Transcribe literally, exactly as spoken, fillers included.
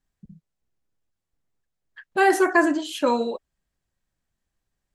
Não é só casa de show.